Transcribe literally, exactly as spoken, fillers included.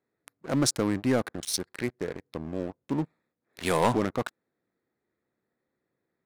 M S Taudin diagnostiset kriteerit on muuttunut. Joo. Vuonna